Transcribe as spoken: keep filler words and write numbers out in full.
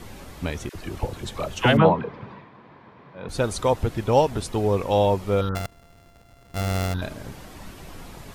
med i sitt djurforskningsvärld som vanligt. Sällskapet idag består av eh,